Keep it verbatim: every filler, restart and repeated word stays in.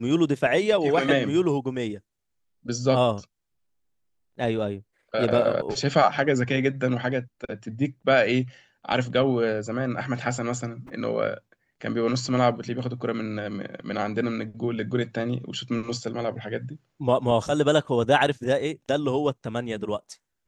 ميوله دفاعيه وواحد امام ميوله هجوميه. بالظبط. اه ايوه ايوه يبقى آه، شايفها حاجه ذكيه جدا، وحاجه ت- تديك بقى ايه، عارف جو زمان احمد حسن مثلا، انه هو كان بيبقى نص ملعب، بتلاقيه بياخد الكرة من من عندنا من الجول للجول التاني، وشوط من نص الملعب والحاجات دي. ما ما هو خلي بالك، هو ده عارف ده ايه، ده اللي هو الثمانيه دلوقتي.